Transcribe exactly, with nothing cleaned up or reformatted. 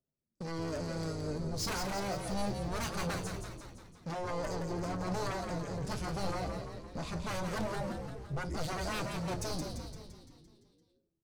سعى في مراقبة العملية الانتخابية حتى ينضم بالإجراءات التي